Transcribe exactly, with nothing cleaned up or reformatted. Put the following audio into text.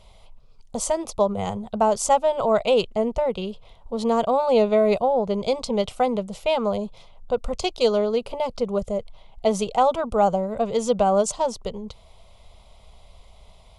A sensible man, about seven or eight and thirty, was not only a very old and intimate friend of the family, but particularly connected with it, as the elder brother of Isabella's husband.